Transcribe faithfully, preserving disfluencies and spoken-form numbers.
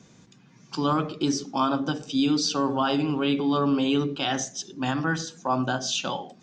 Clarke is one of the few surviving regular male cast members from the show.